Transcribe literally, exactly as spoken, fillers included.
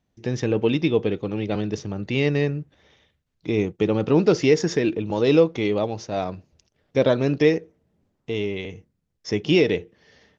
resistencia en lo político, pero económicamente se mantienen. Eh, pero me pregunto si ese es el, el modelo que vamos a, que realmente eh, se quiere.